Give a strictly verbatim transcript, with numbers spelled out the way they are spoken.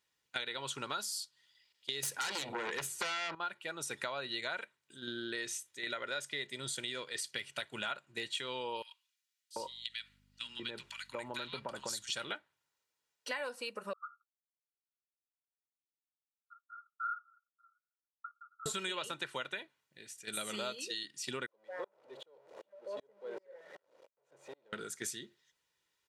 agregamos una más, que es Alienware. Esta marca nos acaba de llegar. Este, la verdad es que tiene un sonido espectacular. De hecho, si me da un momento para, un momento para escucharla. Claro, sí, por favor. Es un sonido bastante fuerte. Este, la verdad, sí, sí, sí lo recomiendo. De hecho, inclusive puede ser. Sí, la verdad es que sí.